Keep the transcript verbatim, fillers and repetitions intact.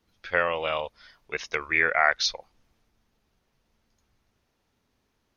parallel with the rear axle.